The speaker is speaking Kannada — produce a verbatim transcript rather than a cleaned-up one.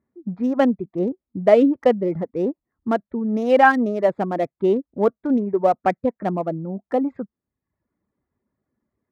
ಜೀವಂತಿಕೆ, ದೈಹಿಕ ದೃಢತೆ ಮತ್ತು ನೇರ ನೇರ ಸಮರಕ್ಕೆ ಒತ್ತು ನೀಡುವ ಪಠ್ಯಕ್ರಮವನ್ನು ಕಲಿಸುತ್ತದೆ.